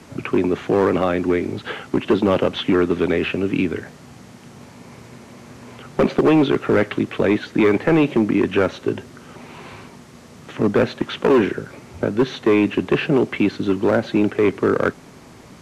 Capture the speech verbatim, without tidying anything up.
between the fore and hind wings, which does not obscure the venation of either. Once the wings are correctly placed, the antennae can be adjusted for best exposure. At this stage, additional pieces of glassine paper are